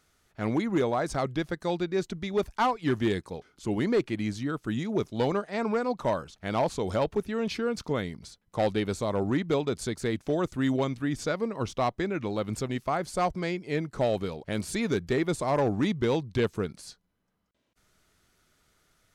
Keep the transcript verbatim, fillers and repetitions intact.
And we realize how difficult it is to be without your vehicle, so we make it easier for you with loaner and rental cars, and also help with your insurance claims. Call Davis Auto Rebuild at six eight four, three one three seven or stop in at eleven seventy-five South Main in Colville and see the Davis Auto Rebuild difference.